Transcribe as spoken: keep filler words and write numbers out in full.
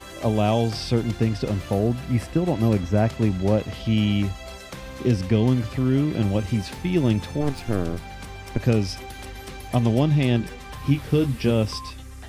allows certain things to unfold, you still don't know exactly what he is going through and what he's feeling towards her, because on the one hand, he could just